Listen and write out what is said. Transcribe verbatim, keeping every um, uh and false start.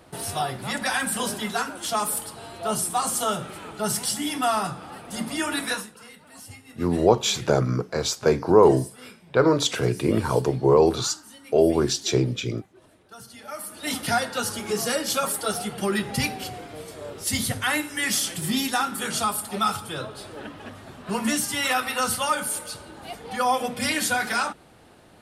Wir beeinflussen die Landschaft, das Wasser, das Klima, die Biodiversität. You watch them as they grow, demonstrating how the world is always changing. Dass die Öffentlichkeit, dass die Gesellschaft, dass die Politik sich einmischt, wie Landwirtschaft gemacht wird. Nun wisst ihr ja, wie das läuft. Die europäische Agrar